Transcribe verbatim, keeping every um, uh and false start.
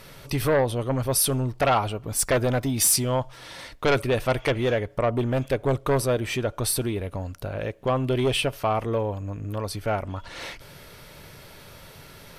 tifoso come fosse un ultracio scatenatissimo, quello ti deve far capire che probabilmente qualcosa è riuscito a costruire Conte, e quando riesce a farlo non, non lo si ferma.